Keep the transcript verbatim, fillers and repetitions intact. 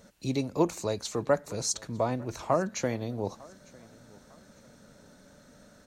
Eating oat flakes for breakfast combined with hard training will